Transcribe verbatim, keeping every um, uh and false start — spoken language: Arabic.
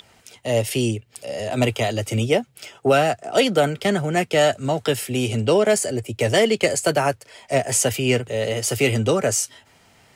في أمريكا اللاتينية. وأيضا كان هناك موقف لهندوراس التي كذلك استدعت السفير سفير هندوراس